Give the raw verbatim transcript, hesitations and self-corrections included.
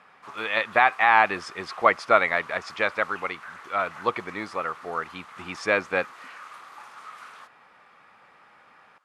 that ad is, is quite stunning. I, I suggest everybody uh, look at the newsletter for it. He he says that